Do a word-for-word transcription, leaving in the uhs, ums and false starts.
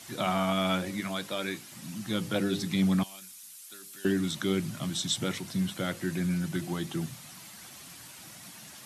Uh, you know, I thought it got better as the game went on. Third period was good. Obviously, special teams factored in in a big way too.